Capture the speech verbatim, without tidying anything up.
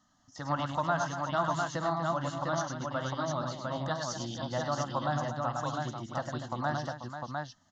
C'est bon les fromages, non justement, moi les fromages je connais pas les noms, c'est pas mon père, il adore les fromages, parfois il fait des tas de fromages, de fromages.